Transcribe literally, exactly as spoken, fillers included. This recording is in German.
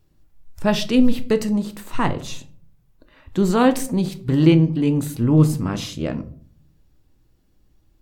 Versteh mich bitte nicht falsch. Du sollst nicht blindlings losmarschieren.